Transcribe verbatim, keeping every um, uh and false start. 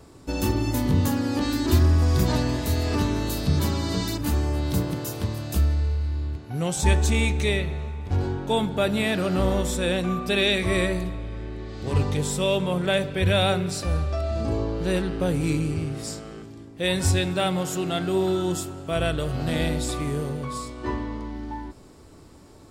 No se achique, compañero, no se entregue, porque somos la esperanza del país. Encendamos una luz para los necios